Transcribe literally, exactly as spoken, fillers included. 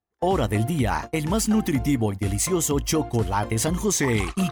Hora del día, el más nutritivo y delicioso chocolate San José y